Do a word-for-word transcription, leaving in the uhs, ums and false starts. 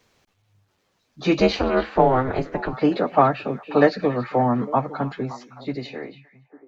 Judicial reform is the complete or partial political reform of a country's judiciary.